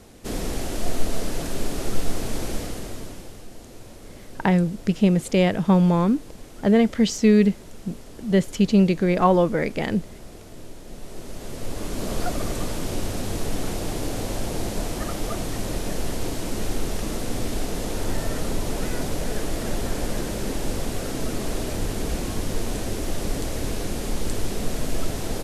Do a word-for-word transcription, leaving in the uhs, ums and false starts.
I became a stay-at-home mom, and then I pursued this teaching degree all over again.